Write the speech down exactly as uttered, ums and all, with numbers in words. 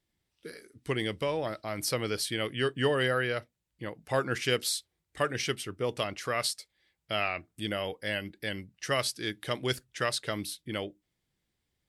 putting a bow on, on some of this, you know, your, your area, you know, partnerships, partnerships are built on trust, uh, you know, and, and trust, it come with trust comes, you know,